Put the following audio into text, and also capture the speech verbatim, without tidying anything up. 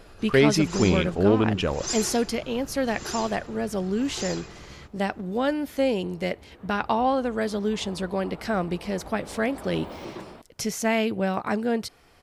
because Crazy of the queen, word of old God. And jealous. And so to answer that call, that resolution, that one thing that by all of the resolutions are going to come, because quite frankly, to say, well, I'm going to